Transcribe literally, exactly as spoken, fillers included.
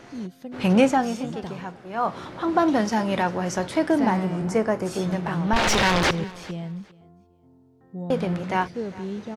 백내장이 생기게 하고요. 황반변상이라고 해서 최근 많이 문제가 되고 있는 망막질환이 됩니다.